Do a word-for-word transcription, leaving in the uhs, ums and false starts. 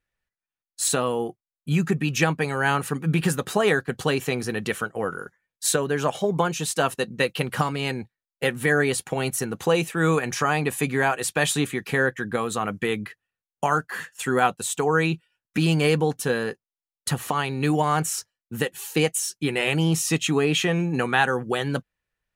So you could be jumping around from, because the player could play things in a different order. So there's a whole bunch of stuff that, that can come in at various points in the playthrough, and trying to figure out, especially if your character goes on a big arc throughout the story, being able to to find nuance that fits in any situation, no matter when the